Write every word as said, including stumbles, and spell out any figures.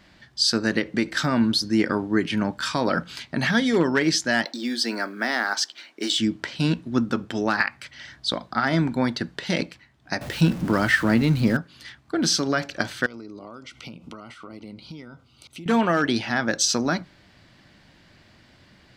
so that it becomes the original color. And how you erase that using a mask is you paint with the black. So I am going to pick a paintbrush right in here. I'm going to select a fairly large paintbrush right in here. If you don't already have it, select